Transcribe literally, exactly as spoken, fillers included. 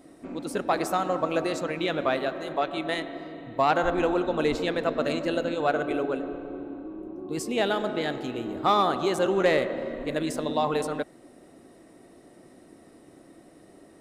वो तो सिर्फ पाकिस्तान और बांग्लादेश और इंडिया में पाए जाते हैं। बाकी मैं बारह रबीउल अव्वल को मलेशिया में था, पता ही नहीं चल रहा था कि बारह रबीउल अव्वल है, तो इसलिए अलामत बयान की गई है। हाँ, ये ज़रूर है कि नबी सल्लल्लाहु अलैहि वसल्लम